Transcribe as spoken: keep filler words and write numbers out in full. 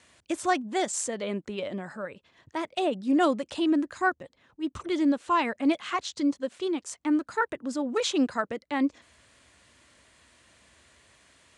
"It's like this," said Anthea in a hurry. "That egg, you know, that came in the carpet. We put it in the fire, and it hatched into the phoenix, and the carpet was a wishing carpet, and..."